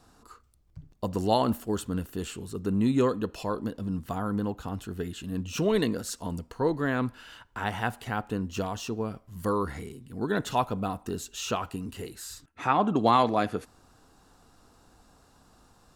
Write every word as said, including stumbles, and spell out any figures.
of the law enforcement officials of the New York Department of Environmental Conservation. And joining us on the program, I have Captain Joshua Verhaeghe. And we're going to talk about this shocking case. How did wildlife